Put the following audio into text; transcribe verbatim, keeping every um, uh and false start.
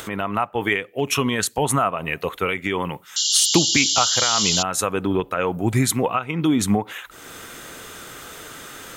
mi nám napovie, o čom je spoznávanie tohto regiónu. Stupy a chrámy nás zavedú do tajov buddhizmu a hinduizmu.